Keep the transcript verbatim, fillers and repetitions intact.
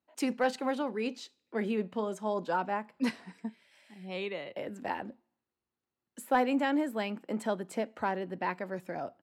Toothbrush commercial, Reach, where he would pull his whole jaw back. I hate it. It's bad. Sliding down his length until the tip prodded the back of her throat.